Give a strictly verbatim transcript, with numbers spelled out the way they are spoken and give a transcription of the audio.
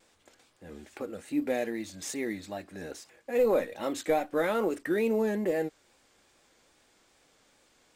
and putting a few batteries in series like this. Anyway, I'm Scott Brown with Green Wind, and